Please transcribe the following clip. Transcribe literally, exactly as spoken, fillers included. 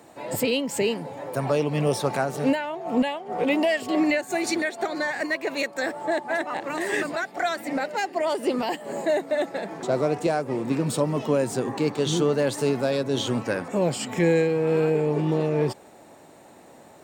Sim, sim. Também iluminou a sua casa? Não, não. As iluminações ainda estão na, na gaveta. Mas para a próxima? Para a próxima, para a próxima. Já agora, Tiago, diga-me só uma coisa. O que é que achou desta ideia da junta? Acho que uma...